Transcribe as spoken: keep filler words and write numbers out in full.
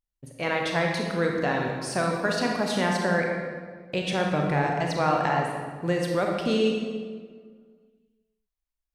and I tried to group them. So first-time question asker H R Bunga, as well as Liz Roepke,